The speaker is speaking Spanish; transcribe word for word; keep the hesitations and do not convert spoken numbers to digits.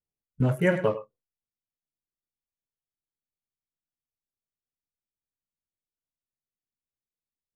¿No es cierto?